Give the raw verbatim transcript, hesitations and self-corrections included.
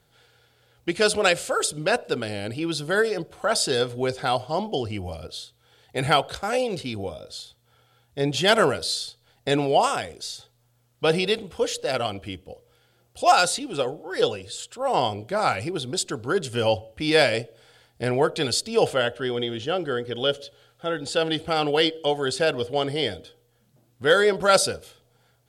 Because when I first met the man, he was very impressive with how humble he was and how kind he was and generous and wise. But he didn't push that on people. Plus, he was a really strong guy. He was Mister Bridgeville, P A, and worked in a steel factory when he was younger and could lift one hundred seventy pound weight over his head with one hand. Very impressive.